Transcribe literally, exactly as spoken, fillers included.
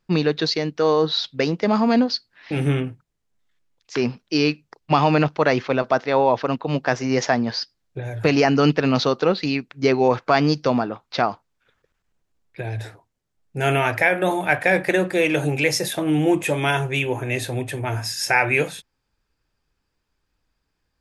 mil ochocientos veinte más o menos. Ujú. Sí, y más o menos por ahí fue la patria boba, fueron como casi diez años Claro, peleando entre nosotros y llegó España y tómalo, chao. claro. No, no, acá no, acá creo que los ingleses son mucho más vivos en eso, mucho más sabios.